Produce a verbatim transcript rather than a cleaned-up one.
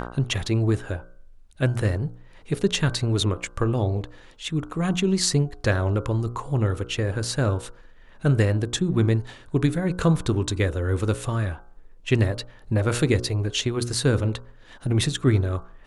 and chatting with her, and then, if the chatting was much prolonged, she would gradually sink down upon the corner of a chair herself, and then the two women would be very comfortable together over the fire, Jeanette never forgetting that she was the servant, and Missus Greenow